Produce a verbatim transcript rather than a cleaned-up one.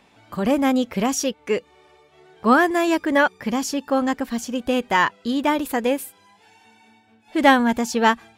これなにクラシック。ご案内役のクラシック音楽ファシリテーター飯田ありさです。普段私は